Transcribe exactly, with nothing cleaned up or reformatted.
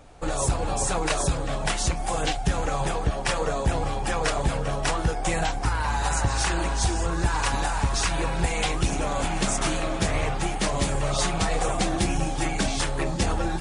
Solo, solo, mission for the dodo, dodo, dodo. One look in her eyes, she'll eat you alive. She a man eater, ski mad diva. She might have believed it, you can never